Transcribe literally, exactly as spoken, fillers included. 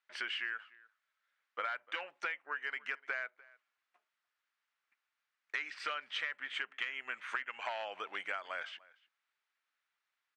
this year, but I don't think we're going to get that A-Sun championship game in Freedom Hall that we got last year.